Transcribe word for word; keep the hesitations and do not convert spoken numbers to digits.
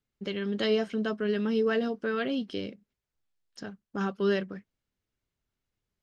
anteriormente habías afrontado problemas iguales o peores y que, o sea, vas a poder, pues.